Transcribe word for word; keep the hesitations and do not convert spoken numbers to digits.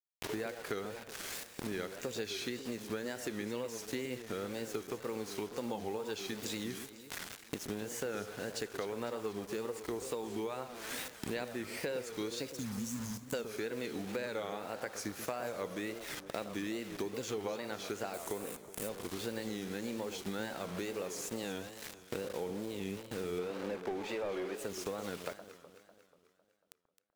jak, jak to řešit, nicméně asi v minulosti Ministerstvo průmyslu to mohlo řešit dřív, nicméně se čekalo na rozhodnutí Evropského soudu a já bych skutečně chtěl firmy Uber a Taxify, aby, aby dodržovali naše zákony, jo, protože není, není možné, aby vlastně oni nepoužívali licencované tak.